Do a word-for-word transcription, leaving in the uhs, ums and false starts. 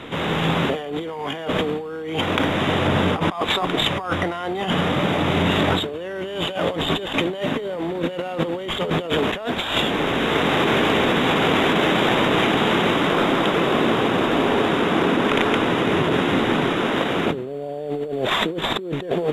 and you don't have to worry about something sparking on you. So there it is, that one's disconnected. I'll move that out of the way so it doesn't touch. And then I'm going to switch to a different